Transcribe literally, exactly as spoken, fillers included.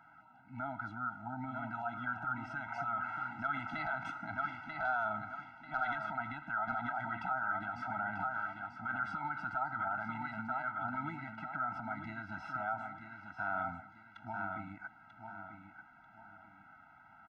No, because we're we're moving no. to like year thirty-six. So no, you can't. No, you can't. Um, and I guess when I get there, I mean, I get to retire. I guess when I retire, I guess. But there's so much to talk about. I mean, and that, when we get kicked around some ideas as staff, um, what would be what would be